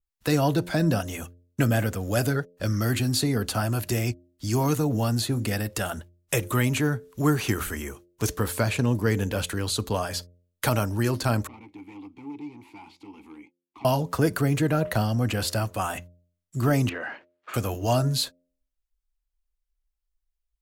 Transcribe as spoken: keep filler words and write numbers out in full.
They all depend on you. No matter the weather, emergency, or time of day, you're the ones who get it done. At Grainger, we're here for you with professional-grade industrial supplies. Count on real-time product availability and fast delivery. Call click Grainger dot com or just stop by. Grainger, for the ones